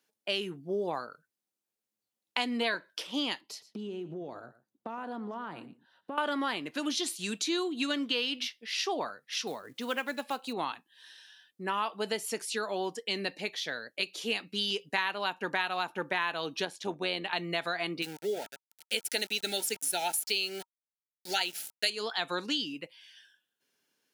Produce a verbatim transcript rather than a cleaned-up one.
a war. And there can't be a war. Bottom line. Bottom line. If it was just you two, you engage, sure, sure. Do whatever the fuck you want. Not with a six-year-old in the picture. It can't be battle after battle after battle just to win a never-ending war. It's going to be the most exhausting life that you'll ever lead.